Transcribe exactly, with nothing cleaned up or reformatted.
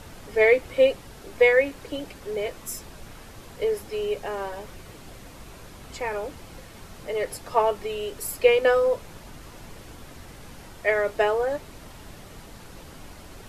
Very Pink, Very Pink Knits is the uh, channel, and it's called the Skeino Arabella